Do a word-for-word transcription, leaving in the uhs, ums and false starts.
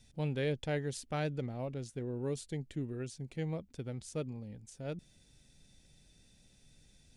One day a tiger spied them out as they were roasting tubers and came up to them suddenly and said,